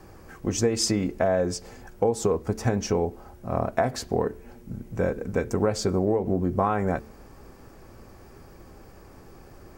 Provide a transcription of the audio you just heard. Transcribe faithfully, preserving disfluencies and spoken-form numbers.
which they see as also a potential uh, export, that, that the rest of the world will be buying that.